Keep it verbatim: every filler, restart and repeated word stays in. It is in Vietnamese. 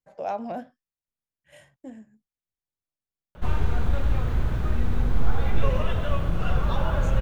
Tụi ông hả?